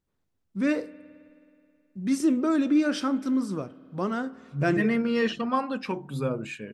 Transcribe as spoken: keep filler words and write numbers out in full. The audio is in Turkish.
Ve bizim böyle bir yaşantımız var. Bana yani Dinemi yaşaman da çok güzel bir şey.